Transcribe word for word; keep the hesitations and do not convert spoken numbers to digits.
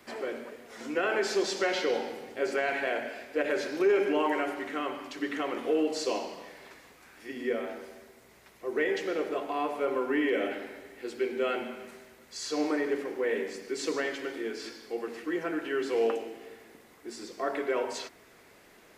But none is so special as that ha that has lived long enough become, to become an old song. The uh, arrangement of the Ave Maria has been done so many different ways. This arrangement is over three hundred years old. This is Arkadelt's